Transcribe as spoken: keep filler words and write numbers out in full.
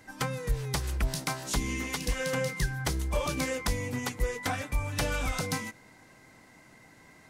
Chineke onye bi n'igwe ka anyị bulie aha gị.